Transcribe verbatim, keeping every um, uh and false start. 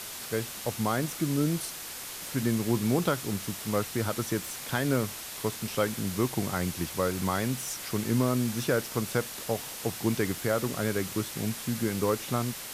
recht auf Mainz gemünzt. Für den Rosenmontagsumzug zum Beispiel hat es jetzt keine kostensteigende Wirkung eigentlich, weil Mainz schon immer ein Sicherheitskonzept auch aufgrund der Gefährdung einer der größten Umzüge in Deutschland